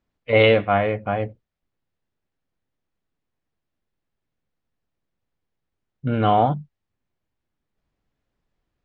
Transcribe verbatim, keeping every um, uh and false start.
Epa, epa, epa. No,